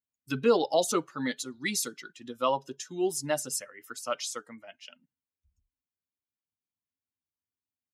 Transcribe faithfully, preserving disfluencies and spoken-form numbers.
The bill also permits a researcher to develop the tools necessary for such circumvention.